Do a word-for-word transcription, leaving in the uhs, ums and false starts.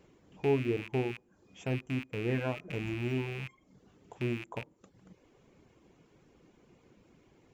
Ho Yuen Hoe, Shanti Pereira and Neo Chwee Kok.